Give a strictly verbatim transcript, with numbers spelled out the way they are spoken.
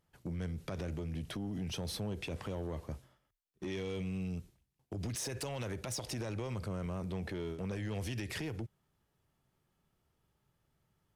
ou même pas d'album du tout, une chanson et puis après au revoir quoi. Et euh, au bout de sept ans, on n'avait pas sorti d'album quand même, hein, donc euh, on a eu envie d'écrire beaucoup.